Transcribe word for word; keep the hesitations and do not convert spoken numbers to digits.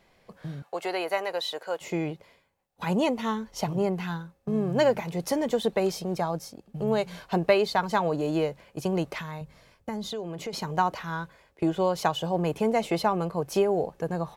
嗯，我觉得也在那个时刻去怀念他，想念他，嗯，那个感觉真的就是悲心交集，因为很悲伤，像我爷爷已经离开，但是我们却想到他，比如说小时候每天在学校门口接我的那个